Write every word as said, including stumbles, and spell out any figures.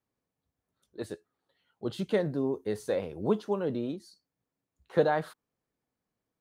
Listen, what you can do is say, hey, which one of these could I